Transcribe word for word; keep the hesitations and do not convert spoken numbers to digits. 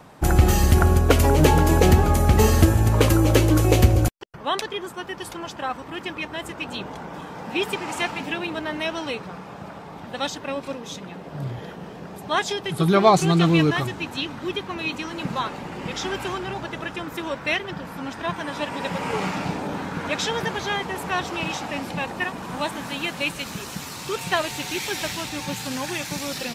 Вам потрібно сплатити суму штрафу протягом п'ятнадцяти діб. двісті п'ятдесят п'ять гривень вона невелика за ваше правопорушення. Сплачуєте цю суму протягом п'ятнадцяти діб в будь-якому відділенні банку. Якщо ви цього не робите протягом цього терміну, то сума штрафу, на жаль, буде подвоєна. Якщо ви забажаєте оскарження рішення інспектора, у вас на це є десять діб. Тут ставиться підпис за копію постанови, яку ви отримали.